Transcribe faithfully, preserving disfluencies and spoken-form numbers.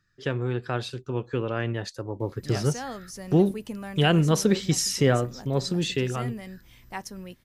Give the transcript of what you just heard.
böyle karşılıklı bakıyorlar aynı yaşta baba ve kızı. Bu yani nasıl bir hissiyat, nasıl bir şey? Hani